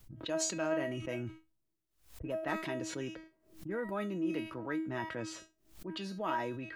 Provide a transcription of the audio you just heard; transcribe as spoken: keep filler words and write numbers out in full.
just about anything. To get that kind of sleep, you're going to need a great mattress, which is why we